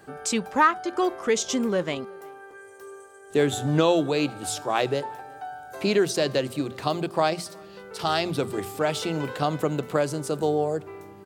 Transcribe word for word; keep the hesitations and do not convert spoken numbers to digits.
to practical Christian living. There's no way to describe it. Peter said that if you would come to Christ, times of refreshing would come from the presence of the Lord.